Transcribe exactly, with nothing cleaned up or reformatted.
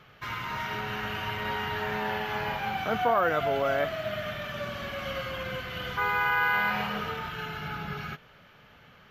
I'm far enough away.